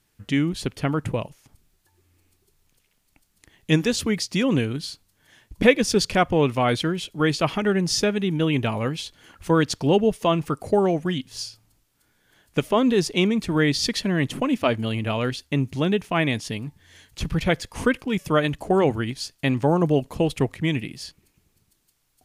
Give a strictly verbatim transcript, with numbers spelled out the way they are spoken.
due September twelfth. In this week's deal news, Pegasus Capital Advisors raised one hundred seventy million dollars for its Global Fund for Coral Reefs. The fund is aiming to raise six hundred twenty-five million dollars in blended financing to protect critically threatened coral reefs and vulnerable coastal communities.